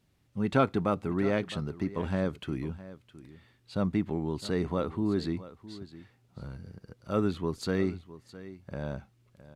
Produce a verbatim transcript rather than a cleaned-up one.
We talked about the reaction that people have to you. Some people will say, "What? Who is he?" Uh, others will say, uh,